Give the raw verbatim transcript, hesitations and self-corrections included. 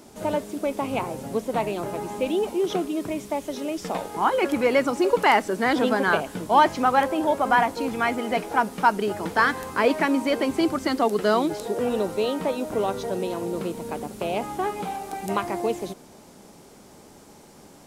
Tela de cinquenta reais. Você vai ganhar um travesseirinho e o joguinho três peças de lençol. Olha que beleza, são cinco peças, né, Giovana? Cinco peças. Ótimo, agora tem roupa baratinha demais, eles é que fabricam, tá? Aí camiseta em cem por cento algodão. Isso, um real e noventa centavos e o culote também é um real e noventa centavos cada peça. Macacões que a gente...